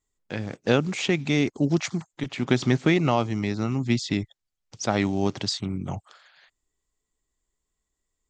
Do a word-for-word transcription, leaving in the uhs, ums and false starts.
É, eu não cheguei. O último que eu tive conhecimento foi nove mesmo. Eu não vi se saiu outro assim, não.